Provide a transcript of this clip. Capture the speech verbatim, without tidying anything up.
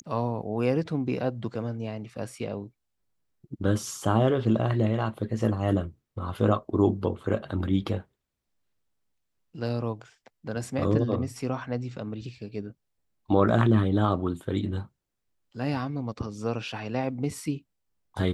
اه، ويا ريتهم بيأدوا كمان يعني في آسيا أوي. بس عارف الأهلي هيلعب في كأس العالم مع فرق أوروبا وفرق أمريكا. لا يا راجل، ده أنا سمعت اللي اه، ميسي راح نادي في أمريكا كده. ما هو الأهلي هيلعبوا الفريق ده. لا يا عم ما تهزرش، هيلاعب ميسي؟